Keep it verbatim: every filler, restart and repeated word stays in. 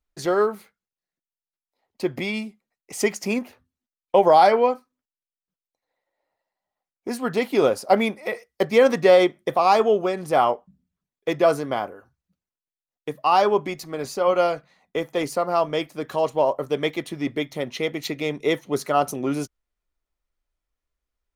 deserve to be sixteenth over Iowa? This is ridiculous. I mean, at the end of the day, if Iowa wins out, it doesn't matter. If Iowa beats Minnesota, if they somehow make to the college ball, if they make it to the Big Ten championship game, if Wisconsin loses